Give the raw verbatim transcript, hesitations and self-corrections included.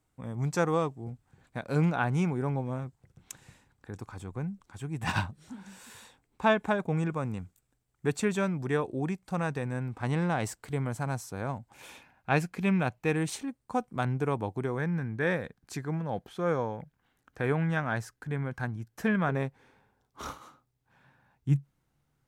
네, 문자로 하고 그냥 응 아니 뭐 이런 것만 하고. 그래도 가족은 가족이다. 팔팔공일 번님, 며칠 전 무려 오 리터나 되는 바닐라 아이스크림을 사놨어요. 아이스크림 라떼를 실컷 만들어 먹으려고 했는데 지금은 없어요. 대용량 아이스크림을 단 이틀 만에